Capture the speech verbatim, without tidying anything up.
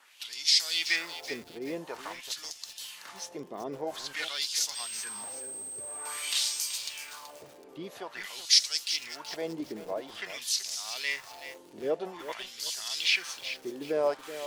Drehscheibe zum Drehen der Dampflok ist im Bahnhofsbereich vorhanden. Die für die Hauptstrecke notwendigen Weichen und Signale werden über ein mechanisches Stellwerk